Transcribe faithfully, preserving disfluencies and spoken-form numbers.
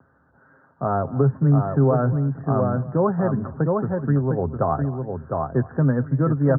Uh, listening uh, to listening us, to um, us, go ahead and um, click the three little dots. It's gonna, if you go to the